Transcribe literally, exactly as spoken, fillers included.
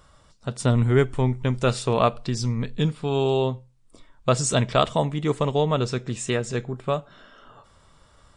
hat seinen Höhepunkt, nimmt das so ab diesem Info, was ist ein Klartraum-Video von Roman, das wirklich sehr, sehr gut war.